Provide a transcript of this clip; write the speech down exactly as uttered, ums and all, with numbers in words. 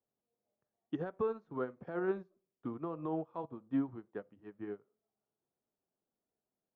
It happens when parents do not know how to deal with their behavior.